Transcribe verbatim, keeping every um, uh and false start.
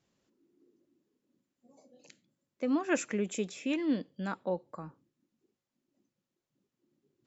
ты можешь включить фильм на окко